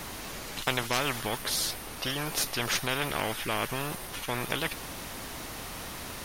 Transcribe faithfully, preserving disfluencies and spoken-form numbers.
Eine Wallbox dient dem schnellen Aufladen von Elektrogeräten.